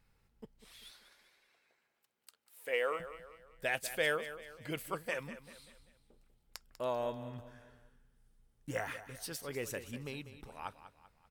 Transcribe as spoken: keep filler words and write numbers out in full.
Fair. That's, That's fair. fair. Good for him. Um, yeah, it's just like I said, he made Brock